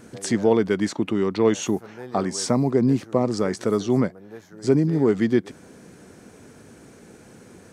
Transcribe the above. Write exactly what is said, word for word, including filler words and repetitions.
Ci vole da diskutuju o Joyce-u, ali samo ga njih par zaista razume. Zanimljivo je vidjeti